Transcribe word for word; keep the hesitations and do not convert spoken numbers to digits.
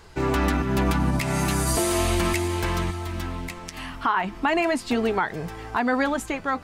Hi, my name is Julie Martin. I'm a real estate broker